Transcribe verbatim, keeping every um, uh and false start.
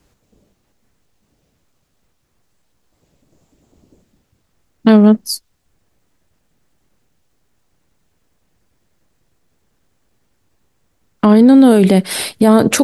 Evet. Aynen öyle. Ya çok